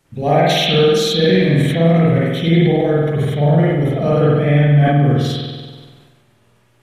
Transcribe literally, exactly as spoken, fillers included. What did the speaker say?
Black shirt sitting in front of a keyboard performing with other band members.